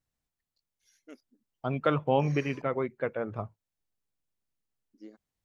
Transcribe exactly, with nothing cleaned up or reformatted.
Uncle Hong breed का कोई कटल था। जी हाँ।